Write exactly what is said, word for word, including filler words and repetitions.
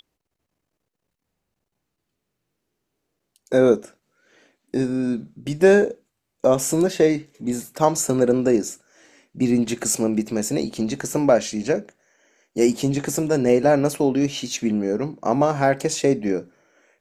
Evet. Ee, bir de aslında şey biz tam sınırındayız. Birinci kısmın bitmesine ikinci kısım başlayacak. Ya ikinci kısımda neyler nasıl oluyor hiç bilmiyorum. Ama herkes şey diyor.